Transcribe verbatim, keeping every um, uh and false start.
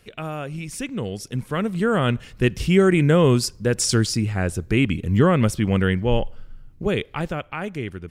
Uh, he signals in front of Euron that he already knows that Cersei has a baby. And Euron must be wondering, well, wait, I thought I gave her the